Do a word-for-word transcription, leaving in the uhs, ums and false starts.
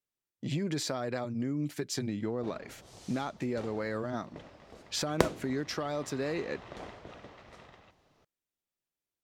You decide how Noom fits into your life, not the other way around. Sign up for your trial today at